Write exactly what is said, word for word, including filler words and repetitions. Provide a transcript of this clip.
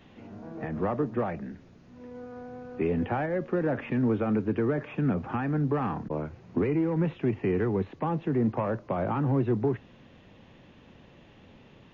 and Robert Dryden. The entire production was under the direction of Hyman Brown. Radio Mystery Theater was sponsored in part by Anheuser-Busch.